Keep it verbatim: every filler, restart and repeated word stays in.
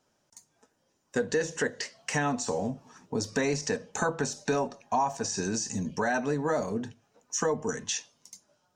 The district council was based at purpose-built offices in Bradley Road, Trowbridge.